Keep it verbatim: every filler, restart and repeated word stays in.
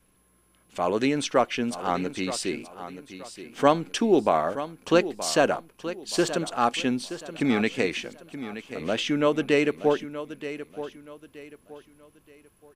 Follow the instructions on the P C. From Toolbar, click Setup, Systems Options, Communication. Unless you know the data port,